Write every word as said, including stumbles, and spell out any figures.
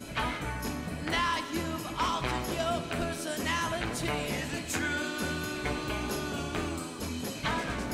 Now you've altered your personality. Is it true?